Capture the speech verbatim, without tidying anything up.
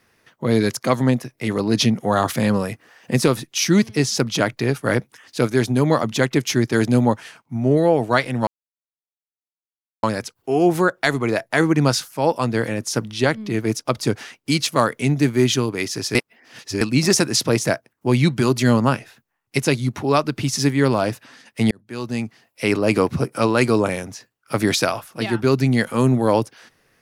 whether that's government, a religion, or our family. And so if truth is subjective, right? So if there's no more objective truth, there is no more moral right and wrong that's over everybody, that everybody must fall under, and it's subjective. Mm-hmm. It's up to each of our individual basis. It, so it leads us at this place that, well, you build your own life. It's like you pull out the pieces of your life and you're building a Lego, a Lego land of yourself. Like yeah. you're building your own world.